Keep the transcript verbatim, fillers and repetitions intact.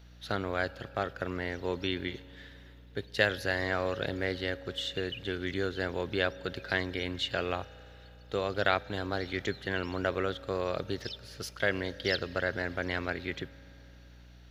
ਸਾਨੂੰ वायतर पार्कर में वो भी पिक्चर्स हैं और इमेज हैं, कुछ जो वीडियोस हैं वो भी आपको दिखाएंगे इंशाल्लाह। तो अगर आपने हमारे यूट्यूब चैनल मुंडा ब्लॉग्स को अभी तक सब्सक्राइब नहीं किया तो बराबर मेहरबानी हमारे यूट्यूब